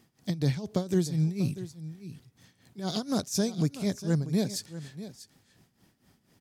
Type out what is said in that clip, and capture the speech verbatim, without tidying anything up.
and to help others in need. Now, I'm not saying we can't reminisce.